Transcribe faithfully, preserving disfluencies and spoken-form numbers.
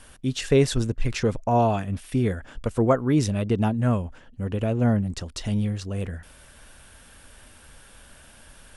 Each face was the picture of awe and fear, but for what reason I did not know, nor did I learn until ten years later.